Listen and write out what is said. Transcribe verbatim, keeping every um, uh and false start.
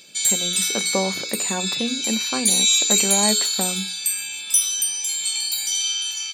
underpinnings of both accounting and finance are derived from